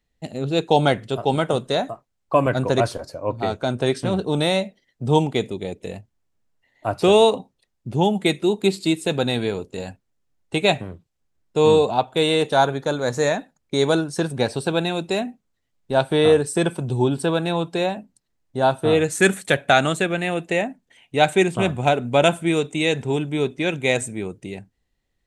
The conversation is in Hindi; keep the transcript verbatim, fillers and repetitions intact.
उसे कोमेट, जो कोमेट होते हैं कॉमेट को, अंतरिक्ष, अच्छा अच्छा, हाँ ओके। अंतरिक्ष में, हम्म। उन्हें धूमकेतु कहते हैं। अच्छा। तो धूमकेतु किस चीज से बने हुए होते हैं? ठीक है। हम्म। तो हम्म। आपके ये चार विकल्प ऐसे हैं: केवल सिर्फ गैसों से बने होते हैं, या फिर हाँ। सिर्फ धूल से बने होते हैं, या फिर हाँ। सिर्फ चट्टानों से बने होते हैं, या फिर इसमें हाँ। भर बर्फ भी होती है, धूल भी होती है और गैस भी होती है।